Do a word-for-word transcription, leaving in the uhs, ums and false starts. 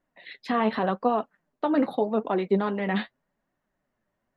ใช่ค่ะแล้วก็ต้องเป็นโค้กแบบออริจินอลด้วยนะ